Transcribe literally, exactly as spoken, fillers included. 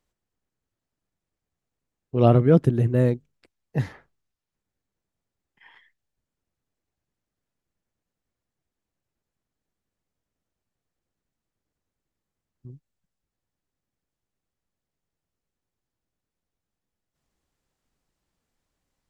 والعربيات اللي هناك.